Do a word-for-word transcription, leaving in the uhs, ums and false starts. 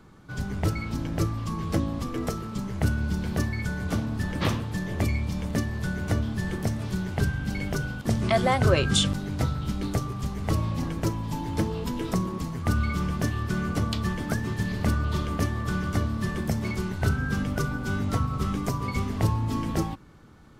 And language.